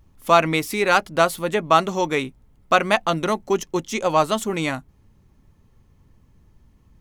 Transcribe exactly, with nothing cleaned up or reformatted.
Pharmacy ਰਾਤ ਦਸ ਵਜੇ ਬੰਦ ਹੋ ਗਈ ਪਰ ਮੈਂ ਅੰਦਰੋਂ ਕੁੱਝ ਉੱਚੀ ਆਵਾਜ਼ਾਂ ਸੁਣੀਆਂ।